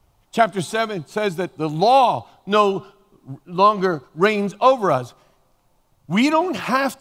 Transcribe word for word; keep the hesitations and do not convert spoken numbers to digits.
Chapter seven says that the law no longer reigns over us. We don't have